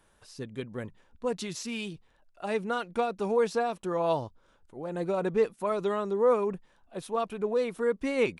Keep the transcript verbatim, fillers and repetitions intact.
said Gudbrand. "But you see, I have not got the horse after all, for when I got a bit farther on the road, I swapped it away for a pig.